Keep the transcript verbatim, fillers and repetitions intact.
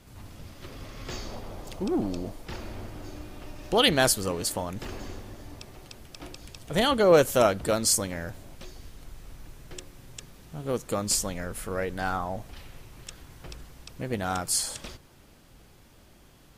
Ooh. Bloody Mess was always fun. I think I'll go with uh, Gunslinger. I'll go with Gunslinger for right now. Maybe not.